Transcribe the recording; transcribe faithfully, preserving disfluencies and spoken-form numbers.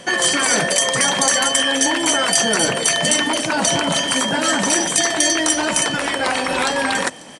der vergangenen Monate, die Unterschriften da sind sie in den Lastenrädern alle